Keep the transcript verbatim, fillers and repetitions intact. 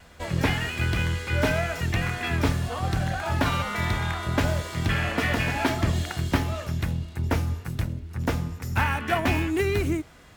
I don't need